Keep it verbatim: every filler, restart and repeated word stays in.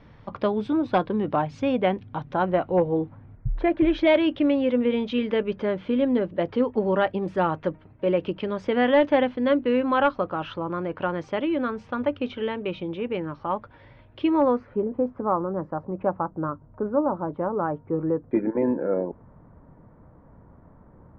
Haqqda uzun uzadı mübahisə edən ata və oğul. Çəkilişləri iki min iyirmi birinci ildə bitən film növbəti uğura imza atıb. Belə ki, kinosevərlər tərəfindən böyük maraqla qarşılanan ekran əsəri Yunanistanda keçirilən beşinci Beynəlxalq Kimolos Film Festivalının əsas mükafatına Qızıl Ağaca layiq görülüb. Filmin